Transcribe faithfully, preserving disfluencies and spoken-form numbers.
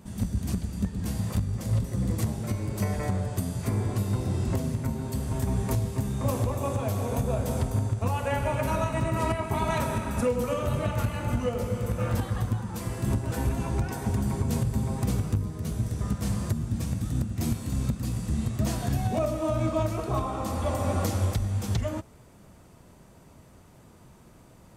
Kalau ada yang mau kenalan, ini namanya Valen. Jomblo tapi anaknya dua.